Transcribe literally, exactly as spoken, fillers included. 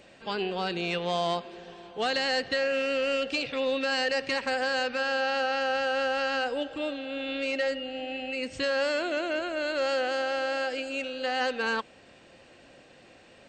غليظا ولا تنكحوا ما نكح آباؤكم من النساء إلا ما